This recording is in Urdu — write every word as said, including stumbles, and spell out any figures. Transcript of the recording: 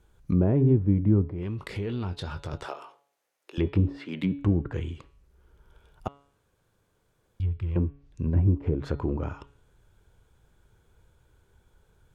میں یہ ویڈیو گیم کھیلنا چاہتا تھا لیکن سی ڈی ٹوٹ گئی۔ یہ گیم نہیں کھیل سکوں گا۔